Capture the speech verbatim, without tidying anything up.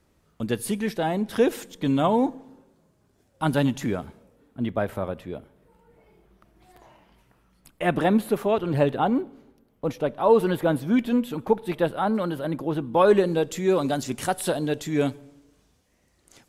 Und der Ziegelstein trifft genau an seine Tür, an die Beifahrertür. Er bremst sofort und hält an und steigt aus und ist ganz wütend und guckt sich das an und es ist eine große Beule in der Tür und ganz viel Kratzer in der Tür.